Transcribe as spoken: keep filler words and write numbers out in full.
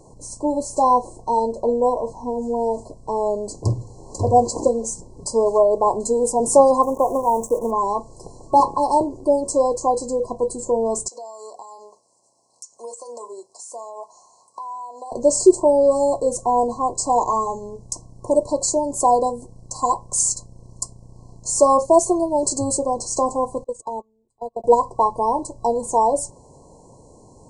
school stuff and a lot of homework and a bunch of things to worry about and do, so I'm sorry I haven't gotten around to it in a while, but I am going to try to do a couple tutorials today and within the week. So um, this tutorial is on how to um, put a picture inside of text. So first thing you're going to do is you're going to start off with this um, like a black background, any size.